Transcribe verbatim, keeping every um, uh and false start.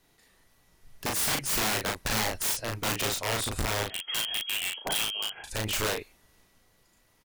The zigzag of paths and bridges also follow Feng Shui.